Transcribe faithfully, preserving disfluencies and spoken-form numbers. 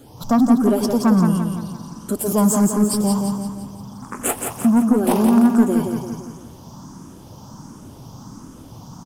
二人で暮らしてたのに突然再婚して、僕は家の中で